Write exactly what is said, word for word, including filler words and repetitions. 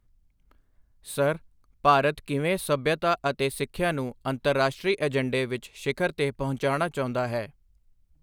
Sir, Bharat ਕਿਵੇਂ ਸੱਭਿਅਤਾ ਅਤੇ ਸਿੱਖਿਆ ਨੂੰ ਅੰਤਰਰਾਸ਼ਟਰੀ ਏਜੰਡੇ ਵਿੱਚ ਸਿਖਰ ਤੇ ਪਹੁੰਚਾਉਣਾ ਚਾਹੁੰਦਾ ਹੈ?